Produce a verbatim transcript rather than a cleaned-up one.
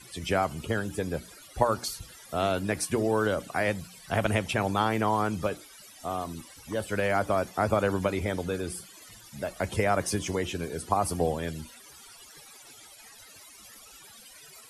It's a job from Carrington to Parks uh, next door. To, I had I happen to have Channel nine on, but um, yesterday I thought I thought everybody handled it as a chaotic situation as possible, and